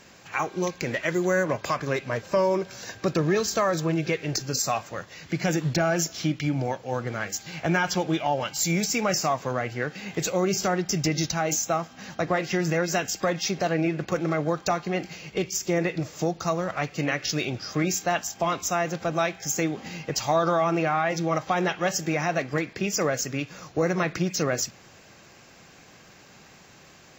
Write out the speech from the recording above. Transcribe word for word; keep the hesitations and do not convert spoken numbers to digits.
Outlook and everywhere. It'll populate my phone. But the real star is when you get into the software, because it does keep you more organized. And that's what we all want. So you see my software right here. It's already started to digitize stuff. Like right here, there's that spreadsheet that I needed to put into my work document. It scanned it in full color. I can actually increase that font size if I'd like to say it's harder on the eyes. You want to find that recipe. I had that great pizza recipe. Where did my pizza recipe?